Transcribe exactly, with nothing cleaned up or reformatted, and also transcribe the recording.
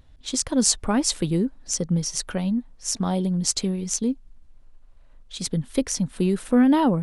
"She's got a surprise for you," said Missus Crane, smiling mysteriously. "She's been fixing for you for an hour."